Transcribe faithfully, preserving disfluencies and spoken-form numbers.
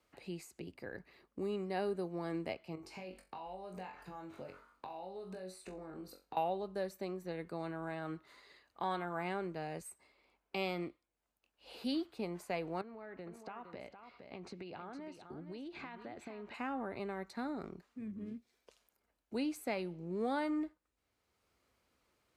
peace speaker. We know the one that can take all of that conflict, all of those storms, all of those things that are going around on around us, and he can say one word and stop it. And to be honest, we have that same power in our tongue. Mm-hmm. We say one